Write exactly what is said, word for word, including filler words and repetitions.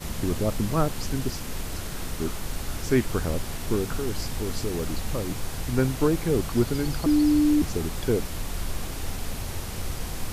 He would let them lapse into safe perhaps for a curse or so at his pipe, and then break out with an entire set of tips.